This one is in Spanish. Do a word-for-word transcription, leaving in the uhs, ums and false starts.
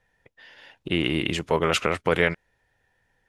y, y supongo que las cosas podrían